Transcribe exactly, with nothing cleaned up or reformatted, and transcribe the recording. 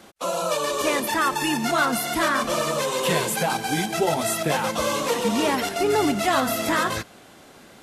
Can't stop, we won't stop. Can't stop, we won't stop. Yeah, you know we don't stop.